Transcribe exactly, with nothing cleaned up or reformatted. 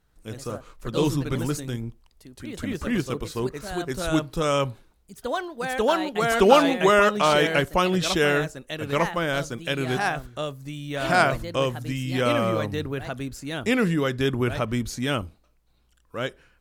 It's, uh, for, for those who've been listening to, to previous, previous episodes, episode, it's with, it's with uh, It's the one where it's the one I, where, it's the one I, where I, I finally share. I got off my ass and edited half of the uh, half of the uh, interview I did with right? Habib Siam. Interview I did with right? Habib Siam, right?